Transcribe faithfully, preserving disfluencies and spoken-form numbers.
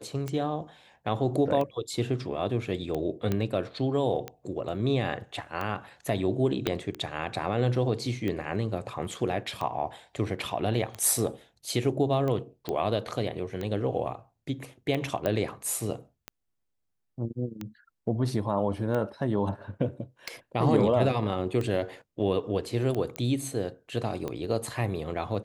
青椒，然后锅包对，肉其实主要就是油，嗯，那个猪肉裹了面炸，在油锅里边去炸，炸完了之后继续拿那个糖醋来炒，就是炒了两次。其实锅包肉主要的特点就是那个肉啊，边边炒了两次。嗯，我不喜欢，我觉得太油了，太然后你知道油了。吗？就是我我其实我第一次知道有一个菜名，然后